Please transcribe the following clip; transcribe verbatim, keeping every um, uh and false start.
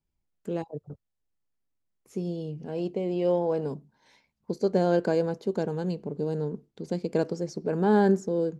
Claro. Sí, ahí te dio, bueno, justo te ha dado el cabello más chúcaro, mami, porque bueno, tú sabes que Kratos es súper manso,